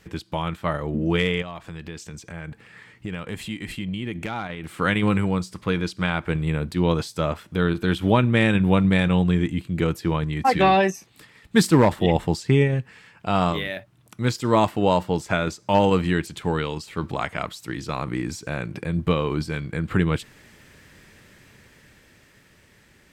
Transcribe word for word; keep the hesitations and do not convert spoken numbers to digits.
this bonfire way off in the distance. And you know, if you if you need a guide for anyone who wants to play this map and you know do all this stuff, there's there's one man and one man only that you can go to on YouTube. Hi guys, Mister Raffle Waffles here. Um, yeah, Mister Raffle Waffles has all of your tutorials for Black Ops three zombies and and bows and and pretty much